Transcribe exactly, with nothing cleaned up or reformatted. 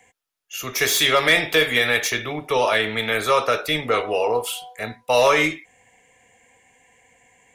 Successivamente viene ceduto ai Minnesota Timberwolves e poi